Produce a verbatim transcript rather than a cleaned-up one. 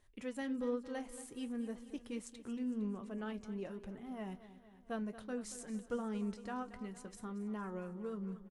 It resembled less even the thickest gloom of a night in the open air than the close and blind darkness of some narrow room.